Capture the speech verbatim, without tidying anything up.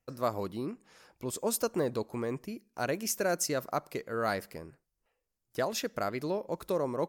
dva hodín plus ostatné dokumenty a registrácia v apke ArriveCan. Ďalšie pravidlo, o ktorom